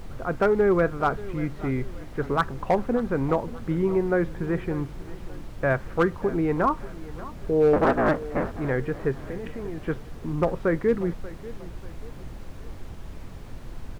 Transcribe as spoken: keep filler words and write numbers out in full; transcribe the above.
I don't know whether that's due to just lack of confidence and not being in those positions uh, frequently enough, or whether, you know, just his finishing is just not so good. We've